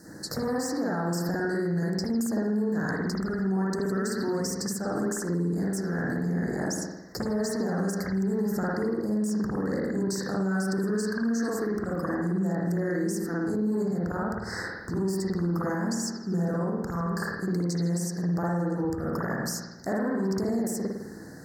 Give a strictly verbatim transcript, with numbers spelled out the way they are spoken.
K R C L was founded in nineteen seventy-nine to bring more diverse voice to Salt Lake City and surrounding areas. K R C L is community funded and supported, which allows diverse commercial-free programming that varies from indie to hip-hop, blues to bluegrass, metal, punk, indigenous, and bilingual programs. Every weekday at